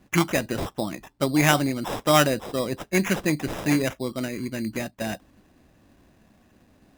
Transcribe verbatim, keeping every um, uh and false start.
peak at this point, but we haven't even started, so it's interesting to see if we're going to even get that.